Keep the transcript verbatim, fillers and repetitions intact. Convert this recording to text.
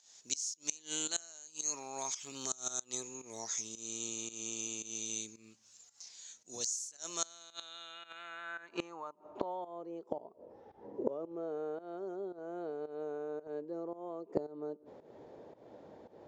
Bismillahirrahmanirrahim. Was-samaa'i wat-tariq wa ma adraka mat